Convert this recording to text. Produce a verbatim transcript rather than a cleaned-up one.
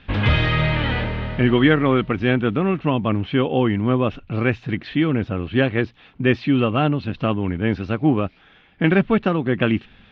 El gobierno del presidente Donald Trump anunció hoy nuevas restricciones a los viajes de ciudadanos estadounidenses a Cuba en respuesta a lo que califica